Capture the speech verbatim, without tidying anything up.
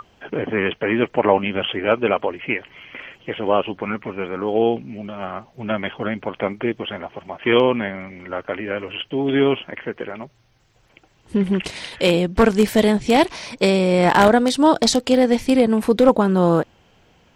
es decir, expedidos por la Universidad de la Policía. Y eso va a suponer, pues desde luego, una, una mejora importante pues en la formación, en la calidad de los estudios, etcétera, ¿no? Eh, por diferenciar, eh, ahora mismo eso quiere decir en un futuro cuando